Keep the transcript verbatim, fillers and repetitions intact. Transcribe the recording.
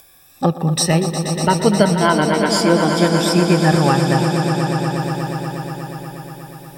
El Consell va condemnar la negació del genocidi de Ruanda.